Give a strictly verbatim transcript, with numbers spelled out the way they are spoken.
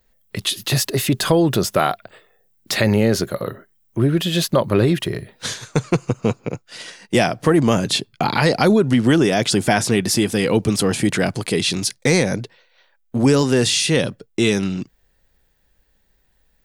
It's just, if you told us that ten years ago, we would have just not believed you. Yeah, pretty much. I, I would be really actually fascinated to see if they open source future applications, and will this ship in